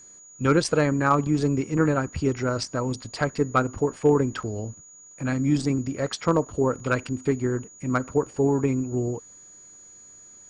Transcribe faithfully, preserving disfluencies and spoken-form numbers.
Notice that I am now using the internet I P address that was detected by the port forwarding tool, and I'm using the external port that I configured in my port forwarding rule.